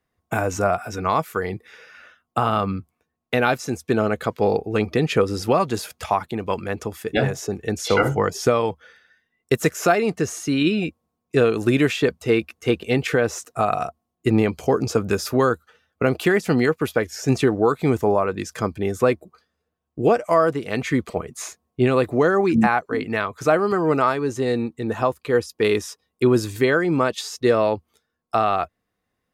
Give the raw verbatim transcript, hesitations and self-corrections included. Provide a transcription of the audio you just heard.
as a, as an offering. Um, and I've since been on a couple LinkedIn shows as well, just talking about mental fitness yeah, and, and so sure. forth. So it's exciting to see, you know, leadership take take interest uh, in the importance of this work. But I'm curious from your perspective, since you're working with a lot of these companies, like what are the entry points? You know, like where are we at right now? Because I remember when I was in in the healthcare space, it was very much still, uh,